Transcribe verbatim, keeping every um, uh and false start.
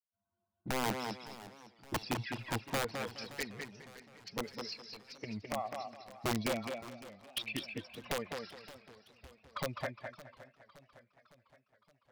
Noise is featured for perfect spin, when it's spinning fast, brings out, keeps the point, contact.